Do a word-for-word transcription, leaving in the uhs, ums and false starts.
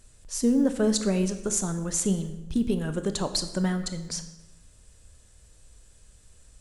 Soon the first rays of the sun were seen, peeping over the tops of the mountains.